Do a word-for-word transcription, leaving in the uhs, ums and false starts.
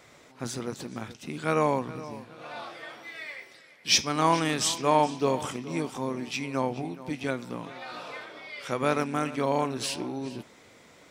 حضرت مهدی قرار بده. دشمنان اسلام داخلی و خارجی نابود بگردان. خبر مرگ آل سعود